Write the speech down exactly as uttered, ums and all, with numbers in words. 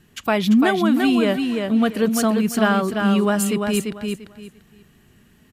os quais não havia uma tradução literal e o A C P